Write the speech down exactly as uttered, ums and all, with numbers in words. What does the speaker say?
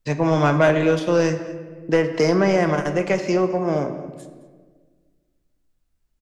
es como más valioso de- del tema y además de que ha sido como